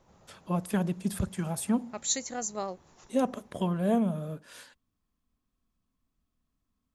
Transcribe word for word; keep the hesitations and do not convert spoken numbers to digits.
On va te faire des petites facturations. Обшить развал. Il n'y a pas de problème. euh,